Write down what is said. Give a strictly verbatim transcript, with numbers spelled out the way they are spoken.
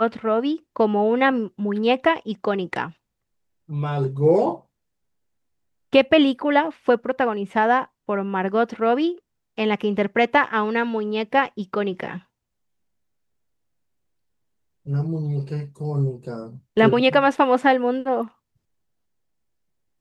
Robbie como una muñeca icónica. Margot. ¿Qué película fue protagonizada por Margot Robbie en la que interpreta a una muñeca icónica? Una muñeca icónica. La muñeca más famosa del mundo.